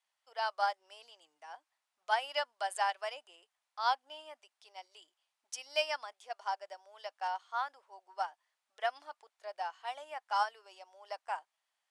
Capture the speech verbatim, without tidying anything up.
ಸುರಾಬಾದ್ ಮೇಲಿನಿಂದ ಭೈರಬ್ ಬಜಾರ್ವರೆಗೆ ಆಗ್ನೇಯ ದಿಕ್ಕಿನಲ್ಲಿ ಜಿಲ್ಲೆಯ ಮಧ್ಯಭಾಗದ ಮೂಲಕ ಹಾದು ಹೋಗುವ ಬ್ರಹ್ಮಪುತ್ರದ ಹಳೆಯ ಕಾಲುವೆಯ ಮೂಲಕ